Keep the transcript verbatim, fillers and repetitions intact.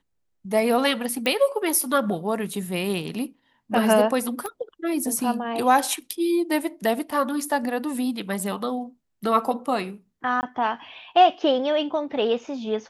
Daí eu lembro, assim, bem no começo do namoro, de ver ele, mas Aham, depois nunca mais, nunca assim. Eu mais. acho que deve deve estar no Instagram do Vini, mas eu não, não acompanho. Ah, tá. É, quem eu encontrei esses dias